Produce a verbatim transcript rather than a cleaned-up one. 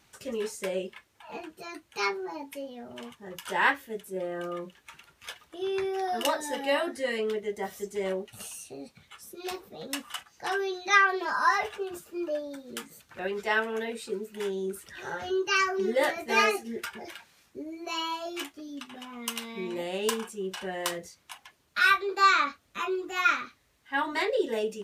Can you see? It's a daffodil. A daffodil. Yeah. And what's the girl doing with the daffodil? Sniffing. Going down on Ocean's knees. Going down on Ocean's knees. Going down. Look, there's ladybird. Ladybird. And there, and there. How many ladybirds?